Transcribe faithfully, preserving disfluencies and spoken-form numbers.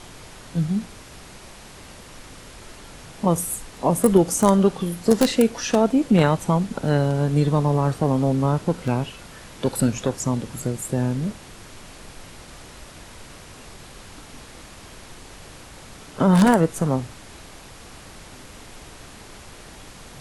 Hı hı. As aslında doksan dokuzda da şey kuşağı değil mi ya tam? Ee, Nirvanalar falan onlar popüler. doksan üç doksan dokuz arası yani. Aha, evet tamam.